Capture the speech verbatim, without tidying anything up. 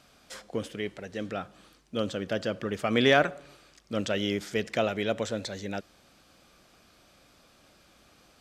construir, per exemple, doncs, habitatge plurifamiliar, doncs hagi fet que la vila doncs, ens hagi anat